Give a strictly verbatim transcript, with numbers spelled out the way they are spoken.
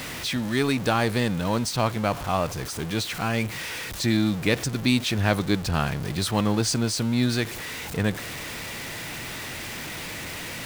to really dive in. No one's talking about politics. They're just trying to get to the beach and have a good time. They just want to listen to some music in a